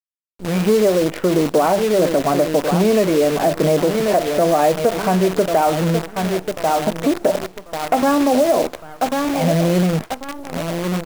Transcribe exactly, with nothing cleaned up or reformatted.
really, truly blessed with a wonderful community, and I've been able to touch the lives of hundreds of thousands, hundreds of thousands of people around the world, around and in meaning